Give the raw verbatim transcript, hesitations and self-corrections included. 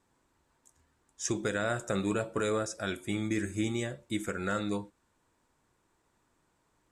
Superadas tan duras pruebas al fin Virginia y Fernando